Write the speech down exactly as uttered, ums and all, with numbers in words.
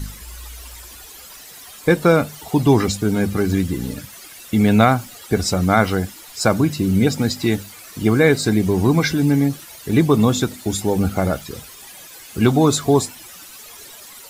Это художественное произведение. Имена, персонажи, события и местности являются либо вымышленными, либо носят условный характер. Любое сходство